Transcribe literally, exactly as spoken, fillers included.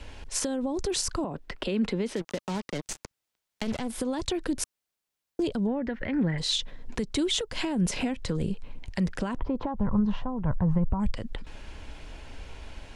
Sir Walter Scott came to visit the artist, and as the latter could say a word of English, the two shook hands heartily and clapped each other on the shoulder as they parted.